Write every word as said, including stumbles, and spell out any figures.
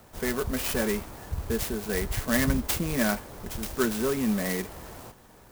favorite machete. This is a Tramontina, which is Brazilian made.